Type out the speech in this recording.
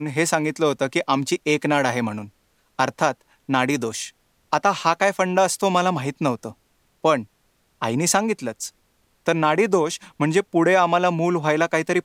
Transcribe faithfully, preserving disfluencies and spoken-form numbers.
हे सांगितलं होतं की आमची एक नाड आहे म्हणून, अर्थात नाडी दोष. आता हा काय फंडा असतो मला माहीत नव्हतं, पण आईने सांगितलंच. तर नाडी दोष म्हणजे पुढे आम्हाला मूल व्हायला काहीतरी